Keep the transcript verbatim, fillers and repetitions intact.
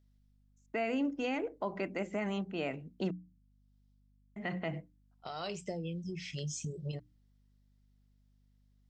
¿Ser infiel o que te sean infiel? Y Ay, está bien difícil. Mira,